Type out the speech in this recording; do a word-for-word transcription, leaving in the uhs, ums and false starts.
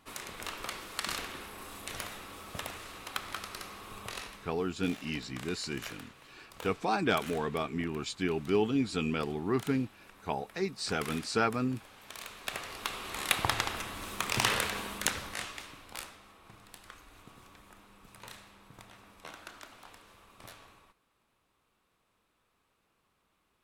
Colors an easy decision. To find out more about Mueller Steel Buildings and Metal Roofing, call eight seven seven,